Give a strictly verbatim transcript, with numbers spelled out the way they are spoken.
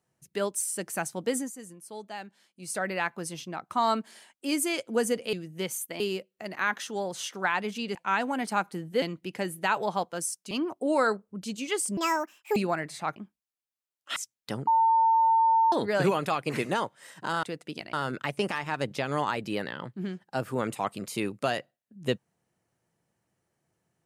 built successful businesses and sold them. You started acquisition dot com. Is it, was it a this thing, an actual strategy to, I want to talk to them because that will help us do, or did you just know who you wanted to talk to? I don't know really? who I'm talking to. No. Um, to at the beginning. Um, I think I have a general idea now mm-hmm. of who I'm talking to, but the